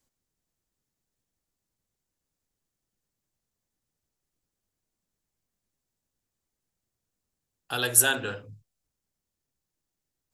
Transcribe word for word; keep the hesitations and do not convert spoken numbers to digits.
ألكسندر.